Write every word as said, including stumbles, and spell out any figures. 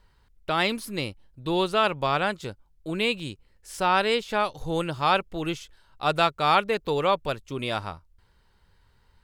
Times ने दो ज्हार बारां च उ'नें गी सारें शा होनहार पुरश अदाकार दे तौरा पर चुनेआ हा।